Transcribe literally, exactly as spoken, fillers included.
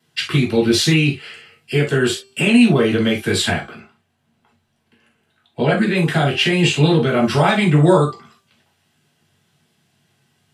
people to see if there's any way to make this happen. Well, everything kind of changed a little bit. I'm driving to work,